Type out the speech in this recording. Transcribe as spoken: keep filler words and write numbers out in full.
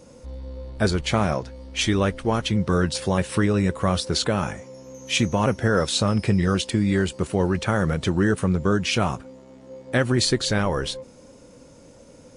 As a child, she liked watching birds fly freely across the sky. She bought a pair of sun conures two years before retirement to rear from the bird shop. Every six hours,